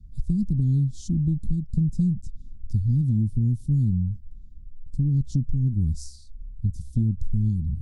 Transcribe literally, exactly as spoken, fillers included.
I thought that I should be quite content to have you for a friend, to watch you progress, and to feel pride in